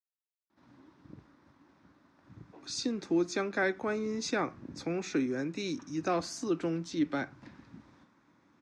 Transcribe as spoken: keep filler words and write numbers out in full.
信徒将该观音像从水源地移到寺中祭拜。